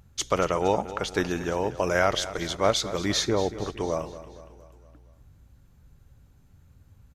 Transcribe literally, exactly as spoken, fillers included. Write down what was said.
per Aragó, Castella i Lleó, Balears, País Basc, Galícia o Portugal.